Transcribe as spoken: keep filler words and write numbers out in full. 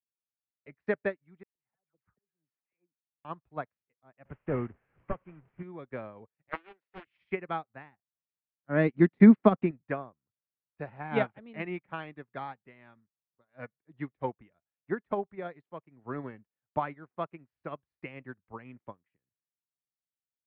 Except that you just had the prison state complex uh, episode fucking two ago, and you didn't say shit about that. All right, you're too fucking dumb to have yeah, I mean, any kind of goddamn uh, utopia. Utopia is fucking ruined by your fucking substandard brain function.